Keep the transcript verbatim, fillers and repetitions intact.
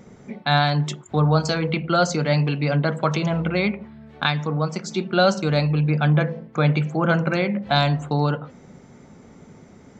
and for one seventy plus your rank will be under fourteen hundred, and for one sixty plus your rank will be under twenty-four hundred, and for